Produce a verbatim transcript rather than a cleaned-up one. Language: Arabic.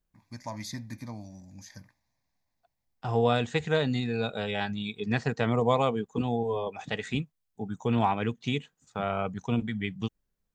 بيطلع بيسد كده ومش حلو. هو الفكرة إن ال- يعني الناس اللي بتعمله بره بيكونوا محترفين، وبيكونوا عملوه كتير، فبيكونوا بي- بيظبطوا